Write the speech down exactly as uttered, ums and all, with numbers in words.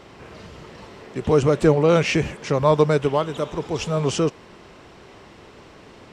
Depois vai ter um lanche. O Jornal do Médio Vale está proporcionando os seus